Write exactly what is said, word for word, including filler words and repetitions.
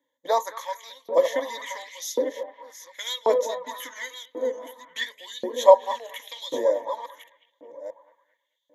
biraz da kadronun aşırı geniş olması Fenerbahçe'yi bir türlü bir oyun şablonu oturtamadı yani. Ama